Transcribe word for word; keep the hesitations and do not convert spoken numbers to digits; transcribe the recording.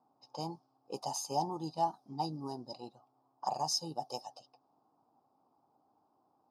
Irten eta Zeanurira nahi nuen berriro, arrazoi bategatik.